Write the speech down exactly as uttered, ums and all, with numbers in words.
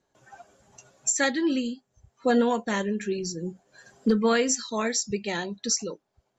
Suddenly, for no apparent reason, the boy's horse began to slow.